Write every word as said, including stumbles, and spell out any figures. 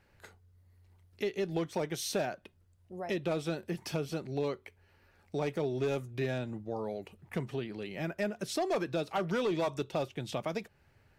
it, it looks like a set. Right. It doesn't. It doesn't look like a lived-in world completely. And and some of it does. I really love the Tusken stuff. I think